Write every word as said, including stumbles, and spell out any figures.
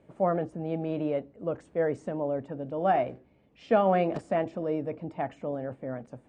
performance in the immediate looks very similar to the delayed, showing essentially the contextual interference effect.